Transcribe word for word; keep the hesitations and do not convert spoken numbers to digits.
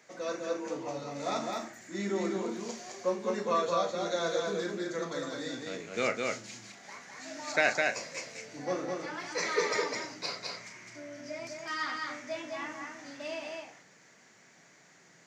కార్యక్రమంలో భాగంగా ఈ రోజు కొంకణి భాష పిల్లగాళ్ళకు నిర్మించడం అయినది. గుడ్ గుడ్ స్టార్ట్ స్టార్ట్ బోల్ బోల్